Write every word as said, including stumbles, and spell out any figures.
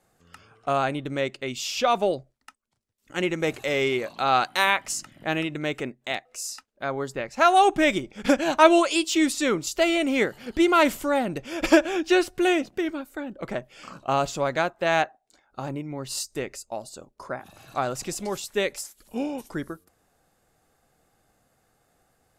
Uh, I need to make a shovel. I need to make a uh, axe, and I need to make an X. Uh, where's the X? Hello, Piggy! I will eat you soon! Stay in here! Be my friend! Just please, be my friend! Okay, uh, so I got that. Uh, I need more sticks also. Crap. Alright, let's get some more sticks. Oh, creeper.